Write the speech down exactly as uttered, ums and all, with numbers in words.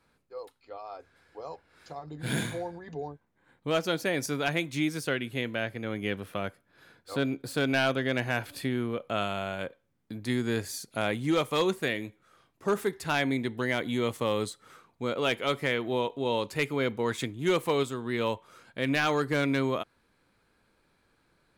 Oh, God. Well, time to be born, reborn. Well, that's what I'm saying. So I think Jesus already came back and no one gave a fuck. Nope. So so now they're going to have to uh, do this uh, U F O thing. Perfect timing to bring out U F Os. Well, like, okay, we'll, we'll take away abortion. U F Os are real. And now we're going to... Uh,